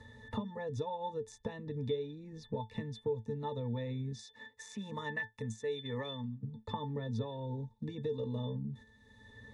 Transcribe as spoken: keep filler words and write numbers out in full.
Comrades all that stand and gaze, walk henceforth in other ways. See my neck and save your own. Comrades all, leave ill alone.